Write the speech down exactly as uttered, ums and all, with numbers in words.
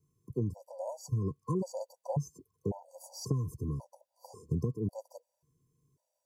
Om daarnaast halen alles uit de kast om je verslaafd te maken. En dat omdat